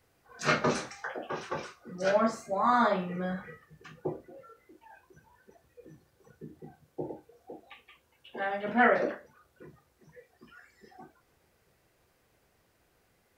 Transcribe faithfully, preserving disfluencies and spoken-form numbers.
More slime. And a parrot.